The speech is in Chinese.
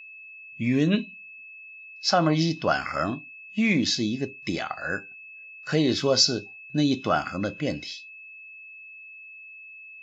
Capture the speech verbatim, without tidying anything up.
云上面一短横，玉是一个点儿，可以说是那一短横的变体。